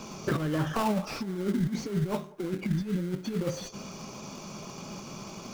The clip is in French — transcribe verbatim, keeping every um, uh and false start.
Quand la fin, le soldat pour étudier le métier d'assistant.